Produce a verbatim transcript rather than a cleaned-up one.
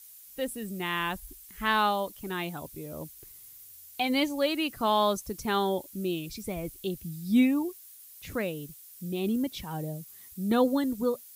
This is Nath. How can I help you? And this lady calls to tell me, she says, if you trade Manny Machado, no one will